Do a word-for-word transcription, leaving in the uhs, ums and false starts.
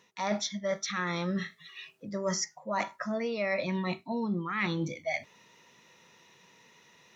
At the time, it was quite clear in my own mind that